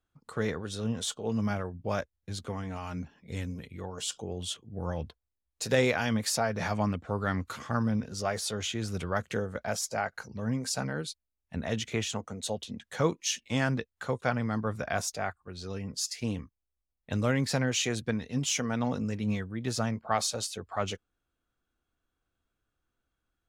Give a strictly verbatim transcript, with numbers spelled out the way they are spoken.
create a resilient school no matter what is going on in your school's world. Today, I'm excited to have on the program Carmen Zeisler. She is the director of S T A C Learning Centers, an educational consultant coach, and co-founding member of the S T A C Resilience team. In Learning Centers, she has been instrumental in leading a redesign process through Project